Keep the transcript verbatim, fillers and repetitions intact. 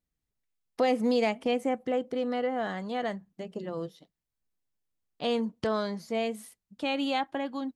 Pues mira que ese Play primero se va a dañar antes de que lo use. Entonces, quería preguntar.